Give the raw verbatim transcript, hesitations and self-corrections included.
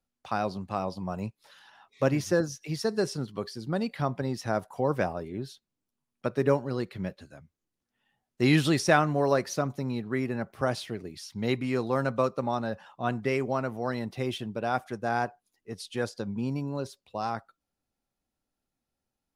piles and piles of money. But he says, he said this in his book, says many companies have core values, but they don't really commit to them. They usually sound more like something you'd read in a press release. Maybe you'll learn about them on a on day one of orientation, but after that, it's just a meaningless plaque